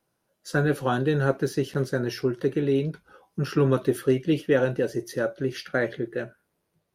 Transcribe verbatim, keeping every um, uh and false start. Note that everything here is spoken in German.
Seine Freundin hatte sich an seine Schulter gelehnt und schlummerte friedlich, während er sie zärtlich streichelte.